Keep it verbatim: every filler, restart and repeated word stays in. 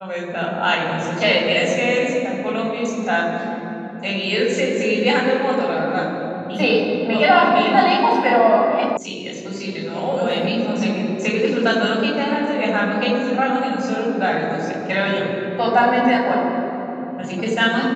Correcto. Ay, no, eso es chévere. Tienes que visitar Colombia y visitar, seguir, sí, seguir viajando en moto, la verdad. Y Sí, me no, queda un poquito y lejos, pero es sí, es posible, ¿no? Lo de mismo, seguir, seguir disfrutando. No hay que dejar de viajar, no hay que encerrarnos en un solo lugar, entonces, creo yo. totalmente de acuerdo. Así que estamos